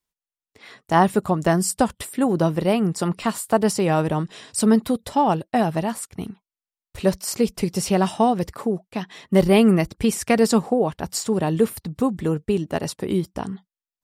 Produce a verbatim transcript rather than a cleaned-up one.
Därför kom det en störtflod av regn som kastade sig över dem som en total överraskning. Plötsligt tycktes hela havet koka när regnet piskade så hårt att stora luftbubblor bildades på ytan.